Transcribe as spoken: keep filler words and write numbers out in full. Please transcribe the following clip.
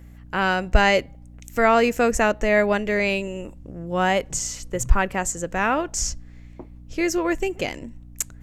Um, but for all you folks out there wondering what this podcast is about, here's what we're thinking.